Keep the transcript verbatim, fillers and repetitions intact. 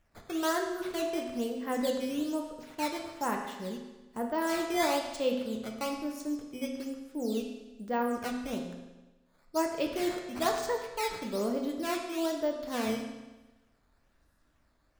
The man who fed the king had a gleam of satisfaction at the idea of taking a complacent little fool down a peg. But it is just as possible he did not know at that time